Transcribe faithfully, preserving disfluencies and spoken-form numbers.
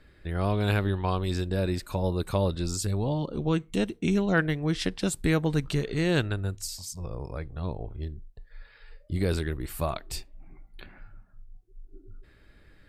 You're all going to have your mommies and daddies call the colleges and say, well, we did e-learning. We should just be able to get in. And it's like, no, you, you guys are going to be fucked.